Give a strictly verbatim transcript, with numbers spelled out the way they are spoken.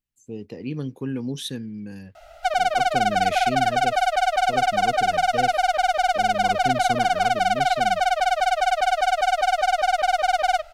في تقريبًا كل موسم آآ أكتر من عشرين هدف، ثلاث مرات الهداف، آآ مرتين صانع ألعاب الموسم.